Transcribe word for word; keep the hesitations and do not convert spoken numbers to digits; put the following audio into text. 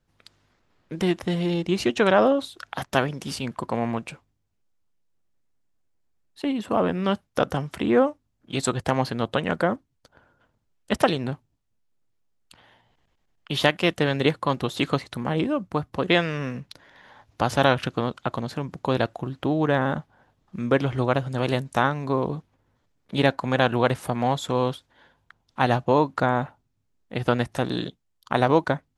Desde dieciocho grados hasta veinticinco como mucho. Sí, suave, no está tan frío. Y eso que estamos en otoño acá. Está lindo. Y ya que te vendrías con tus hijos y tu marido, pues podrían pasar a, recono- a conocer un poco de la cultura, ver los lugares donde bailan tango, ir a comer a lugares famosos, a La Boca, es donde está el... A La Boca.